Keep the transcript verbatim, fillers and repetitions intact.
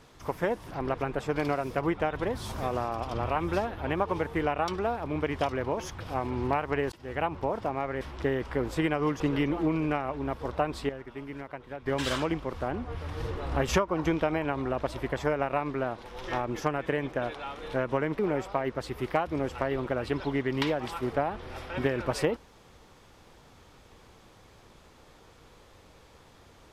Escofet, amb la plantació de noranta-vuit arbres a la, a la Rambla. Anem a convertir la Rambla en un veritable bosc, amb arbres de gran port, amb arbres que, que siguin adults, tinguin una, una importància, que tinguin una quantitat d'ombra molt important. Això, conjuntament amb la pacificació de la Rambla en zona trenta, eh, volem que un espai pacificat, un espai on la gent pugui venir a disfrutar del passeig.